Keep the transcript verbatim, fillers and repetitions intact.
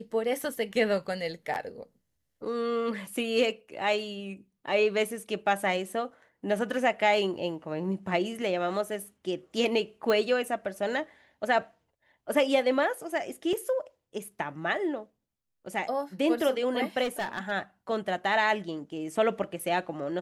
y por eso se quedó con el cargo. Mm, sí, eh, hay, hay veces que pasa eso. Nosotros acá en, en, como en mi país le llamamos es que tiene cuello esa persona. O sea, o sea, y además, o sea, es que eso está mal, ¿no? O sea, Oh, por dentro de una supuesto. empresa, ajá, contratar a alguien que solo porque sea como, no